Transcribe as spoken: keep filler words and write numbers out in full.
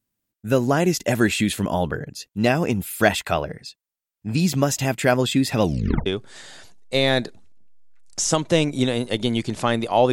The lightest ever shoes from Allbirds, now in fresh colors. These must-have travel shoes have a... And something, you know, again, you can find the, all the